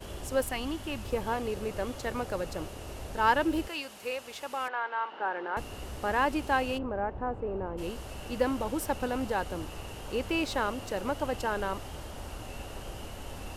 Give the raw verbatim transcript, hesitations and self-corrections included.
स्वसैनिकेभ्यः निर्मितं चर्मकवचम्। प्रारम्भिकयुद्धे विषबाणानां कारणात् पराजितायै मराठासेनायै इदं बहु सफलं जातम्। एतेषां चर्मकवचानां